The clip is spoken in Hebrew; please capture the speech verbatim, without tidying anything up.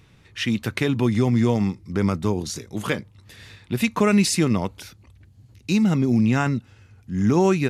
שיתקל בו יום יום במדור זה. ובכן, לפי כל הניסיונות, אם המעוניין לא